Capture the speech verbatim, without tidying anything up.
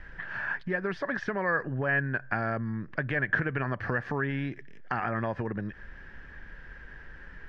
Yeah, there's something similar when, um, again, it could have been on the periphery. I don't know if it would have been